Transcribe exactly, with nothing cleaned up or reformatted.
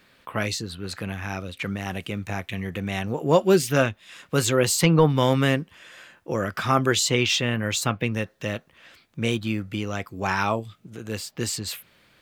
crisis was going to have a dramatic impact on your demand. What, what was the, was there a single moment or a conversation or something that, that made you be like, wow, this, this is